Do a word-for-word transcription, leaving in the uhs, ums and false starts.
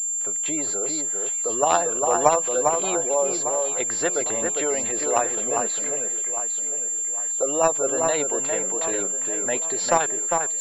of Jesus, the life, the love that he was exhibiting during his life and ministry, the love that enabled him to make disciples.